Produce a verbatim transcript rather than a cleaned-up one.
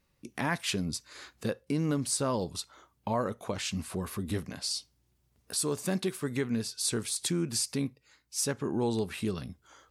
actions that in themselves are a question for forgiveness. So authentic forgiveness serves two distinct, separate roles of healing.